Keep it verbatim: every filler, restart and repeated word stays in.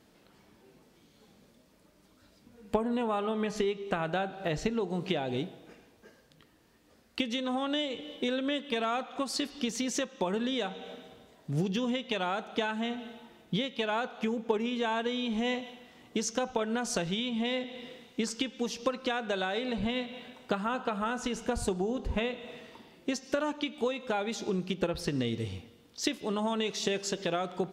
पढ़ने वालों में से एक तादाद ऐसे लोगों की आ गई कि जिन्होंने इल्म क़िराअत को सिर्फ किसी से पढ़ लिया, वजूह क़िराअत क्या है, ये क़िराअत क्यों पढ़ी जा रही है, इसका पढ़ना सही है, इसकी पुष्ट पर क्या दलाइल हैं, कहाँ कहाँ से इसका सबूत है, इस तरह की कोई काविश उनकी तरफ से नहीं रही। सिर्फ उन्होंने एक शेख से क़िराअत को